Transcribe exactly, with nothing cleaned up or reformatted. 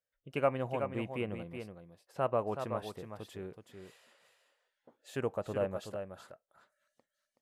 池上の方に ブイピーエヌ がいました。サーバーが落ちまして、途中、収録が途絶えました。